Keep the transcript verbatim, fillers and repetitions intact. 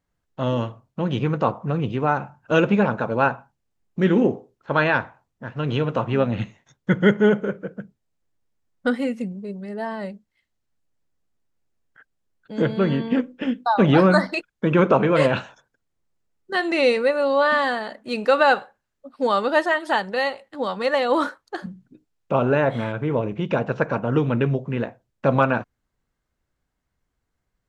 เออน้องหญิงที่มันตอบน้องหญิงคิดว่าเออแล้วพี่ก็ถามกลับไปว่าไม่รู้ทำไมอ่ะอ่ะน้องหญิงก็มาตอบพี่ว่าไง ไม่ถึงเป็นไม่ได้อื น้องหญิงมตอบว่าอะไร น้องหญิงว่าน้องหญิงมาตอบพี่ว่าไงอ่ะ นั่นดิไม่รู้ว่าหญิงก็แบบหัวไม่ค่อยสร้างสรรค์ด้วยหัวไม่เร็ว ตอนแรกนะพี่บอกเลยพี่กะจะสกัดดาวรุ่งมันด้วยมุกนี่แหละแต่มันอ่ะ